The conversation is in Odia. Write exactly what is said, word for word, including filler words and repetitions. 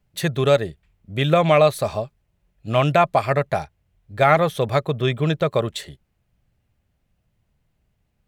କିଛି ଦୂରରେ ବିଲମାଳ ସହ ନଣ୍ଡା ପାହାଡ଼ଟା ଗାଁର ଶୋଭାକୁ ଦ୍ୱିଗୁଣିତ କରୁଛି ।